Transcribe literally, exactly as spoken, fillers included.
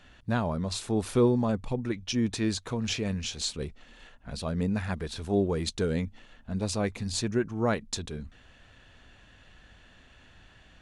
Now I must fulfill my public duties conscientiously, as I'm in the habit of always doing, and as I consider it right to do.